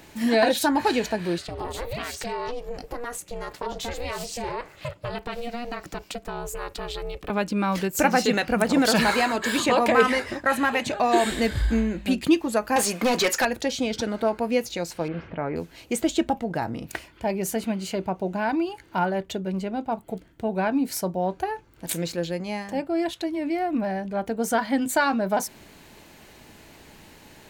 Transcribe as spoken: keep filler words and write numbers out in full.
Wiesz? Ale w samochodzie już tak byłyście. Oczywiście, te maski na twarz brzmiały źle, ale pani redaktor, czy to oznacza, że nie prowadzimy audycji? Prowadzimy, prowadzimy, Dobrze. rozmawiamy oczywiście, okay. bo mamy rozmawiać o m, pikniku z okazji Dnia Dziecka, ale wcześniej jeszcze, no to opowiedzcie o swoim stroju. Jesteście papugami. Tak, jesteśmy dzisiaj papugami, ale czy będziemy papugami w sobotę? Znaczy myślę, że nie. Tego jeszcze nie wiemy, dlatego zachęcamy was.